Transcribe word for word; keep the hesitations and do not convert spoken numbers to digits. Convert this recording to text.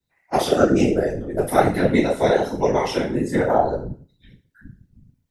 عشان ايه بقى؟ بيدفع لي كان بيدفع لي اخر مره عشرة جنيه زياده على